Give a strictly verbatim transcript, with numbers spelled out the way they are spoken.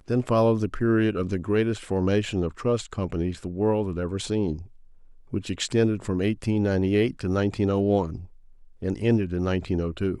Then followed the period of the greatest formation of trust companies the world had ever seen, which extended from eighteen ninety-eight to nineteen oh one and ended in nineteen oh two.